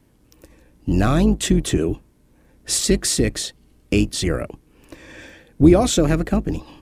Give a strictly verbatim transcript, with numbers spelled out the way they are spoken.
nine two two, six six eight zero. We also have a company.